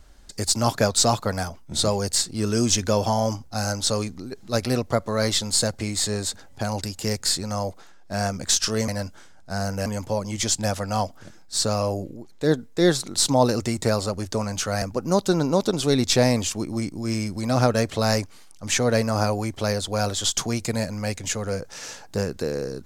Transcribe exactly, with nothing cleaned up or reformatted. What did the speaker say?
it's knockout soccer now. Mm-hmm. So it's you lose, you go home, and so like little preparations, set pieces, penalty kicks, you know, um, extreme and and really important. You just never know. Yeah. So there there's small little details that we've done in training, but nothing nothing's really changed. We we we we know how they play. I'm sure they know how we play as well. It's just tweaking it and making sure that the the